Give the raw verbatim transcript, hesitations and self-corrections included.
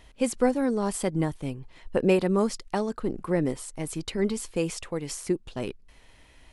His brother-in-law said nothing, but made a most eloquent grimace as he turned his face toward his soup plate.